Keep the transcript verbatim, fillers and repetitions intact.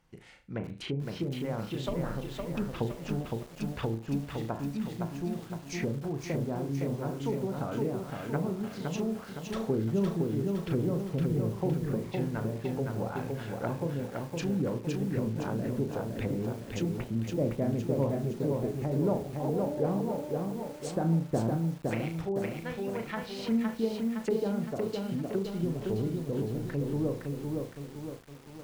每天限量就收两一头猪头一头猪头把一头猪全部全家利用，然后做多少量，然后一只猪腿肉腿肉腿肉前腿后腿就是拿来做贡丸，然后呢猪油猪油拿来做栽培，猪皮再加那个做菜肉，然后然后三斩肥脱，那因为它新鲜，再加上早期都是用所谓的可以猪肉可以猪肉可以猪肉。